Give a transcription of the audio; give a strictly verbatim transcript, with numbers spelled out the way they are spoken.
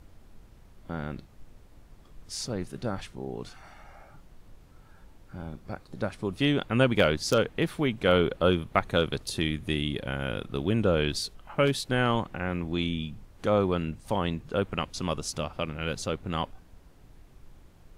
and save the dashboard. Uh, back to the dashboard view, and there we go. So if we go over back over to the uh, the Windows host now, and we go and find open up some other stuff. I don't know. Let's open up